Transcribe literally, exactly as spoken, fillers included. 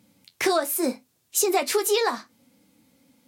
科沃斯，现在出击了！